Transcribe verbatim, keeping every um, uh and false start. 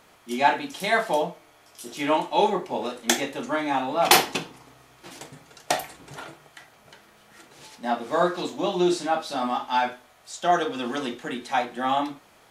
You got to be careful that you don't over pull it and get the ring out of level. Now the verticals will loosen up some. I've started with a really pretty tight drum,